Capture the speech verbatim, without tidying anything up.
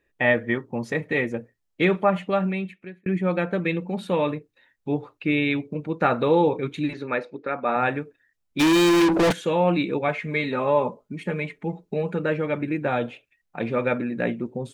É, viu? Com certeza. Eu particularmente prefiro jogar também no console, porque o computador eu utilizo mais para o trabalho e o console eu acho melhor justamente por conta da jogabilidade. A jogabilidade do console